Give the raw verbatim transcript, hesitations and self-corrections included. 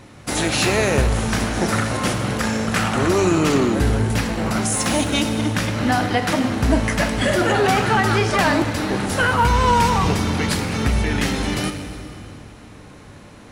Shit. Ooh. I'm saying. No, like a, like a, like condition. Oh.